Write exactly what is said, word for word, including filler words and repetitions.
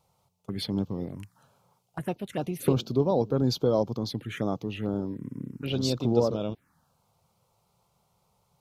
To by som nepovedal. A tak počkaj, ty si... Som študoval operný spev, ale potom som prišiel na to, že... Že nie skôr... týmto smerom.